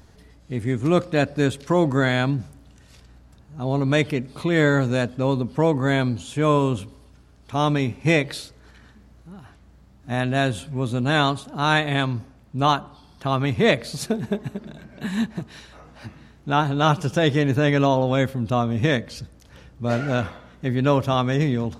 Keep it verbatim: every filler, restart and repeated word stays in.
If you've looked at this program, I want to make it clear that though the program shows Tommy Hicks, and as was announced, I am not Tommy Hicks. not, not to take anything at all away from Tommy Hicks. But uh, if you know Tommy, you'll